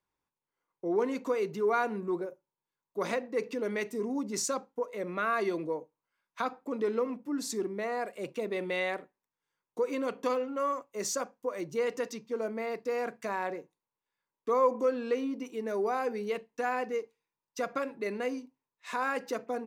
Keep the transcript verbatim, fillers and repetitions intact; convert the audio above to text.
o woni ko e diwanu Luga ko hedde kilometre uji sappo e maayo ngo hakkunde Lompoul-sur-Mer e Kébémer ko ina tolno e sappo e jeetati kilometre carré towgol leydi ina waawi yettade capanɗe nayi haa capanɗe